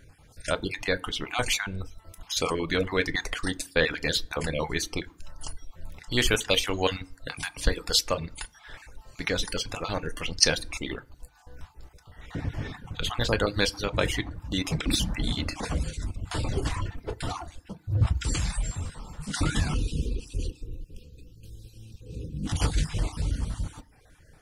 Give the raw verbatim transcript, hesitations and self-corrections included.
that will get accuracy reduction, so the only way to get crit fail against Domino is to use your special one and then fail the stun, because it doesn't have a one hundred percent chance to clear. As long as I don't mess this up, I should beat him to speed.